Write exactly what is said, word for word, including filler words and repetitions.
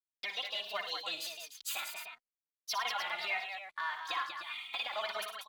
Their nickname for me is Sam. So I don't know that I'm here. Uh, yeah. And in that moment, the voice